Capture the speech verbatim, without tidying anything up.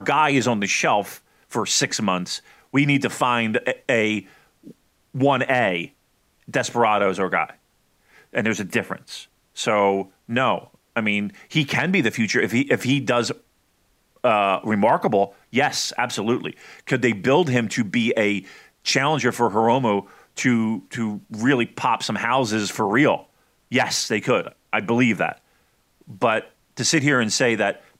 guy is on the shelf for six months. We need to find a, a one A, Desperados or guy. And there's a difference. So, no. I mean, he can be the future. If he if he does uh, remarkable, yes, absolutely. Could they build him to be a challenger for Hiromu to to really pop some houses for real? Yes, they could. I believe that. But to sit here and say that